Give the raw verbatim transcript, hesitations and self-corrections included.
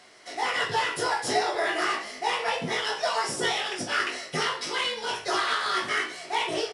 and I'm back to our children, and repent of your sins. Come clean with God, and He